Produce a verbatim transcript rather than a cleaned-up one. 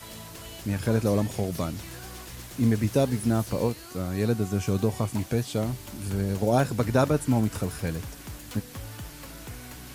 מייחלת לעולם חורבן. היא מביטה בבנה הפעוט, הילד הזה שעודו חף מפשע, ורואה איך בגדה בעצמה ומתחלחלת.